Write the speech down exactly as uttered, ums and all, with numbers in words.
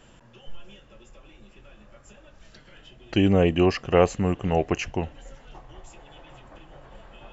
ты найдешь красную кнопочку